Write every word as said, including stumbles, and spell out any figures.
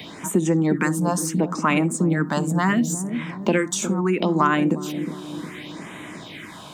message in your business to the clients in your business that are truly aligned